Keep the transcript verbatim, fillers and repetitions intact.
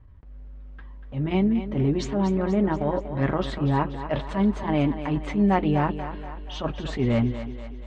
Hemen, telebista baino lehenago, berroziak, ertzaintzaren aitzindariak sortu ziren.